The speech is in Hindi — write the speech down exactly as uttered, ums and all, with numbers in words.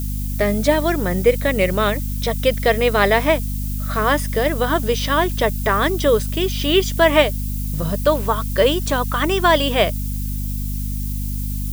तंजावुर मंदिर का निर्माण चकित करने वाला है, खासकर वह विशाल चट्टान जो उसके शीर्ष पर है, वह तो वाकई चौंकाने वाली है।